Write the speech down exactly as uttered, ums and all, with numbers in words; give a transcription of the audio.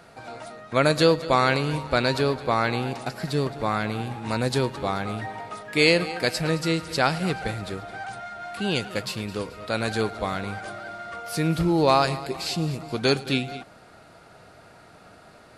वण जो पाणी, पन जो पाणी, अख जो पाणी, मन जो पाणी, केर कछण जे चाहे पंहिंजो, कीअं कछींदो तन जो पाणी। सिंधु आ हिकु शींहुं कुदरती,